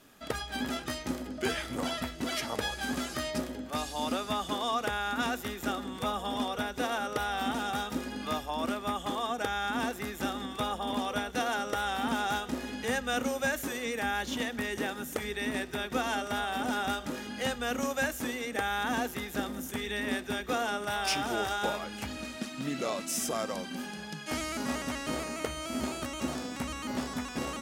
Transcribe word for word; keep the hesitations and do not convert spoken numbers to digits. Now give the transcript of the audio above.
بهنام کمال بهار بهار عزیزم بهار دلم بهار بهار عزیزم بهار دلم امرو به سویرش میجم سویر دگلم امرو به سویر عزیزم سویر دگلم کیبورد بای میلاد سرامی